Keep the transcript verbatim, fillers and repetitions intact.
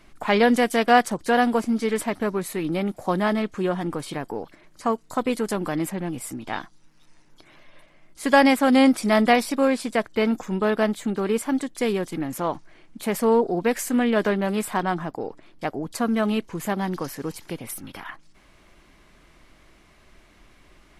관련 자자가 적절한 것인지를 살펴볼 수 있는 권한을 부여한 것이라고 석 커비 조정관은 설명했습니다. 수단에서는 지난달 십오일 시작된 군벌 간 충돌이 삼 주째 이어지면서 최소 오백이십팔 명이 사망하고 약 오천 명이 부상한 것으로 집계됐습니다.